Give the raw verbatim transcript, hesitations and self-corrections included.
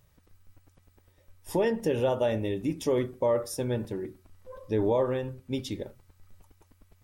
Fue enterrada en el Detroit Park Cemetery de Warren, Míchigan.